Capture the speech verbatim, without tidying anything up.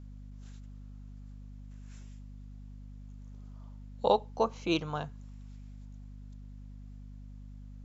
окко фильмы